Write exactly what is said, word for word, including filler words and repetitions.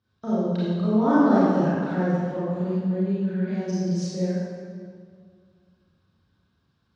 Oh, don't go on like that," cried the poor Queen, wringing her hands in despair.